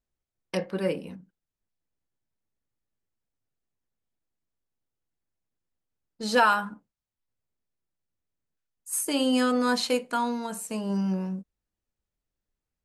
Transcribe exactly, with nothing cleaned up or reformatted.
É por aí. Já, sim, eu não achei tão assim.